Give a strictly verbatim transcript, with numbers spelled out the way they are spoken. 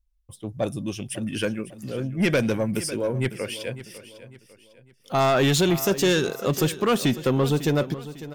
po prostu w bardzo dużym przybliżeniu. No, nie będę wam wysyłał, nie proście. A jeżeli chcecie o coś prosić, to możecie napisać